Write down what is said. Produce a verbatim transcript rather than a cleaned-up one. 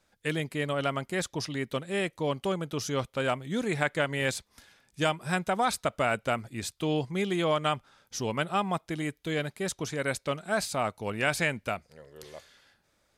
Elinkeinoelämän keskusliiton E K:n toimitusjohtaja Jyri Häkämies, ja häntä vastapäätä istuu miljoona Suomen ammattiliittojen keskusjärjestön S A K:n jäsentä. No, kyllä.